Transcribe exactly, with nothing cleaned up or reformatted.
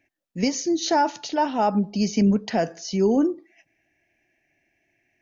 Wissenschaftler haben diese Mutation